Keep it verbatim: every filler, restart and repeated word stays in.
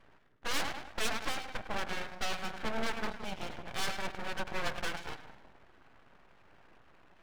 First, fact-check supporters filed criminal proceedings as with political offenses.